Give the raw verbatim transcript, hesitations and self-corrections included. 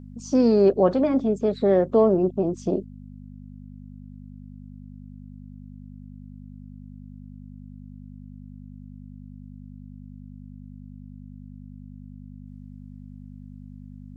气，我这边天气是多云天气。